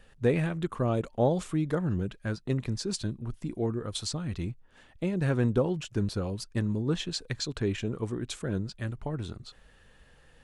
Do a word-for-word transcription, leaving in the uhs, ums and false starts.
They have decried all free government as inconsistent with the order of society, and have indulged themselves in malicious exultation over its friends and partisans.